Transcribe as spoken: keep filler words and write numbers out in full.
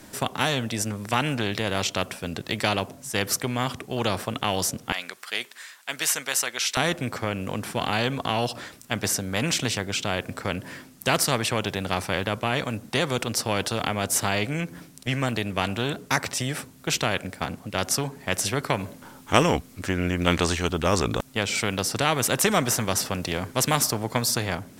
Vor allem diesen Wandel, der da stattfindet, egal ob selbstgemacht oder von außen eingeprägt, ein bisschen besser gestalten können und vor allem auch ein bisschen menschlicher gestalten können. Dazu habe ich heute den Raphael dabei und der wird uns heute einmal zeigen, wie man den Wandel aktiv gestalten kann. Und dazu herzlich willkommen. Hallo, vielen lieben Dank, dass ich heute da sein darf. Ja, schön, dass du da bist. Erzähl mal ein bisschen was von dir. Was machst du? Wo kommst du her?